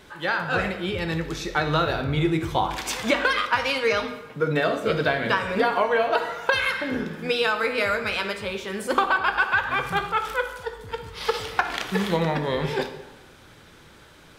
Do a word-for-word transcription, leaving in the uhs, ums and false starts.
Yeah, we're okay. gonna eat and then it, she, I love it. Immediately clocked. Yeah, are these real? The nails or the diamonds? Diamonds. Yeah, all real. Me over here with my imitations.